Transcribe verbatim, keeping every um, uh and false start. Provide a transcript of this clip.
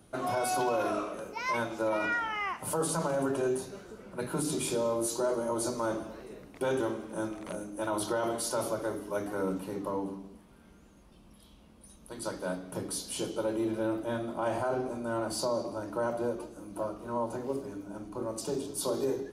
Passed away, and uh, the first time I ever did an acoustic show, I was grabbing. I was in my bedroom, and and, and I was grabbing stuff like a like a capo, things like that, picks, shit that I needed, and, and I had it in there, and I saw it, and I grabbed it, and thought, you know, I'll take it with me and, and put it on stage, and so I did.